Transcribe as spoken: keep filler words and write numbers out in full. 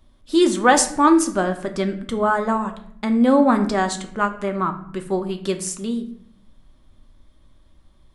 He is responsible for them to our Lord, and no one dares to pluck them up before he gives leave.